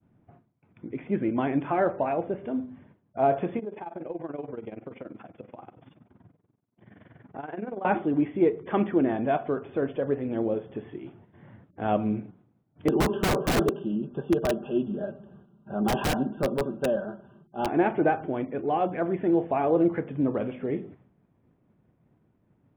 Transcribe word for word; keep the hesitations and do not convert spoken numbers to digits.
excuse me, my entire file system uh, to see this happen over and over again for certain types of files. Uh, and then lastly, we see it come to an end after it searched everything there was to see. Um, it looked outside the key to see if I'd paid yet. Um, I hadn't, so it wasn't there. Uh, and after that point, it logged every single file it encrypted in the registry,